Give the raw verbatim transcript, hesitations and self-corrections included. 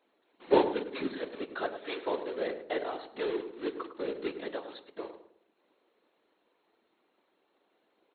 Both the pills have been cut free from the rat and are still recuperating at the hospital.